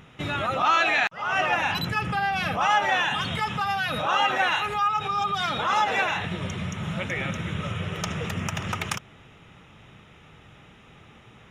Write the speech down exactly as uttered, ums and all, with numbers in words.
வாழ்க.